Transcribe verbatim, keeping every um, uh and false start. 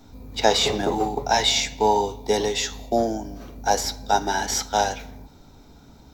چشم او اشک و دلش خون از غم اصغر.